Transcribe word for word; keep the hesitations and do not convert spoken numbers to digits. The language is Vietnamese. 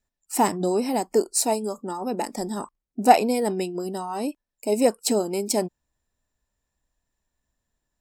phản đối hay là tự xoay ngược nó về bản thân họ. Vậy nên là mình mới nói cái việc trở nên trần